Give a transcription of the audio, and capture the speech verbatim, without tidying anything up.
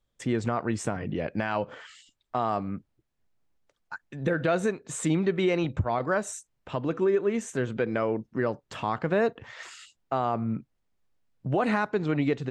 He has not re-signed yet. Now, um, there doesn't seem to be any progress publicly, at least. There's been no real talk of it. Um, what happens when you get to